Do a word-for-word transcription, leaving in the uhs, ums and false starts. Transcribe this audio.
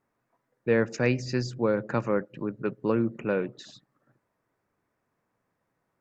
Their faces were covered with blue clothes.